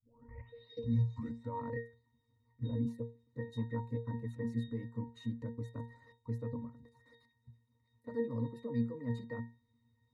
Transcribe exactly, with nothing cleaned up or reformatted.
utilizzare la lista. Per esempio anche, anche Francis Bacon cita questa, questa domanda. Dato di modo questo amico mi ha citato